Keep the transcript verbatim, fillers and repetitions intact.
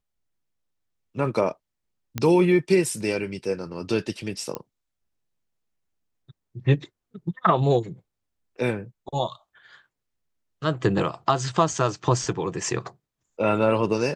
なんか、どういうペースでやるみたいなのはどうやって決めてたの？で、まあもう、うん。もう、なんて言うんだろう。as fast as possible ですよ。あ、なるほどね。